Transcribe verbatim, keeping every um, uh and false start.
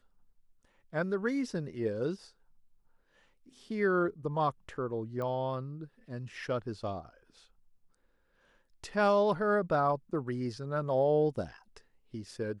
And the reason is, here the Mock Turtle yawned and shut his eyes. "Tell her about the reason and all that," he said